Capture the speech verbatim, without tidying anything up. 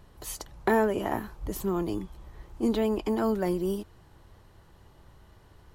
Just earlier this morning, injuring an old lady